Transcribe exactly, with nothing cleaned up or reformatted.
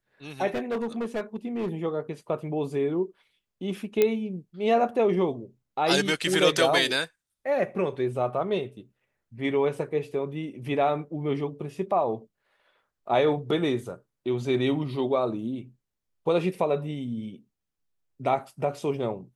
Uhum. Aí terminou que eu comecei a curtir mesmo, jogar com esse catimbozeiro e fiquei, me adaptei ao jogo. Aí meio Aí que o virou teu main, legal, né? é, pronto, exatamente. Virou essa questão de virar o meu jogo principal. Aí eu, beleza, eu zerei o jogo ali. Quando a gente fala de Dark, Dark Souls, não.